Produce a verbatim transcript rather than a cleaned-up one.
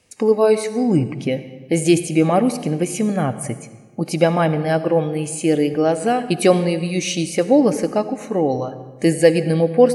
Сплываюсь в улыбке. Здесь тебе, Маруськин, восемнадцать. У тебя мамины огромные серые глаза и темные вьющиеся волосы, как у Фрола. Ты с завидным упорством